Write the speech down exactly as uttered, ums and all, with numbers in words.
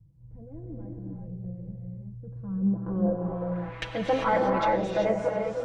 Primarily marketing majors who come, um, and some art majors, but it's